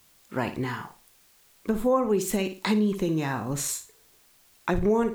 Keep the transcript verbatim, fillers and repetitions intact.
right now. Before we say anything else, I want